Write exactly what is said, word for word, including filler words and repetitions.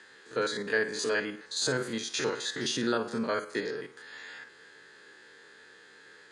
person gave this lady Sophie's Choice because she loved them both dearly.